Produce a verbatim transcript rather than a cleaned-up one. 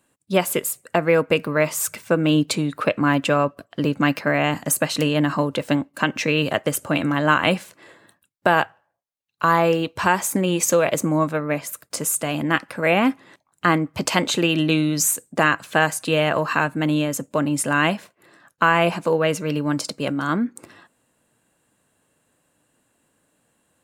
Yes, it's a real big risk for me to quit my job, leave my career, especially in a whole different country at this point in my life. But I personally saw it as more of a risk to stay in that career and potentially lose that first year or however many years of Bonnie's life. I have always really wanted to be a mum.